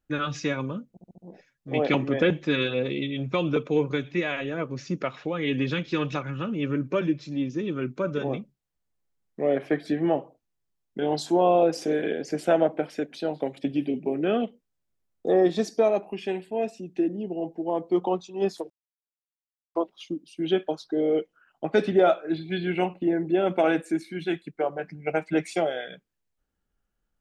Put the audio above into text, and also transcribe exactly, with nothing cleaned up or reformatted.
financièrement, mais qui Ouais, ont mais peut-être euh, une forme de pauvreté ailleurs aussi parfois. Il y a des gens qui ont de l'argent, mais ils veulent pas l'utiliser, ils veulent pas ouais, donner. ouais, effectivement. Mais en soi, c'est, c'est ça ma perception, comme je t'ai dit, de bonheur. Et j'espère la prochaine fois, si tu es libre, on pourra un peu continuer sur d'autres su- sujets parce que, en fait, il y a, je suis du genre qui aime bien parler de ces sujets qui permettent une réflexion.